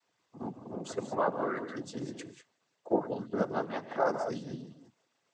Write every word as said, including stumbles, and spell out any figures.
Você falou que tive corrida na minha casa e